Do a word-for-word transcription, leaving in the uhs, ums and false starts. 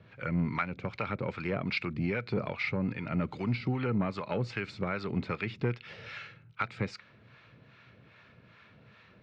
Meine Tochter hat auf Lehramt studiert, auch schon in einer Grundschule mal so aushilfsweise unterrichtet, hat festgestellt,